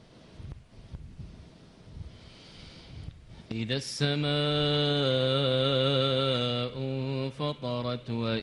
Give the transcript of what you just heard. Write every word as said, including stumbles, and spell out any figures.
إذا السماء انفطرت